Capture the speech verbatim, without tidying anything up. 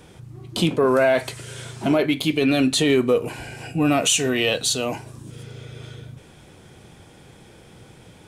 keeper rack. I might be keeping them too, but we're not sure yet, so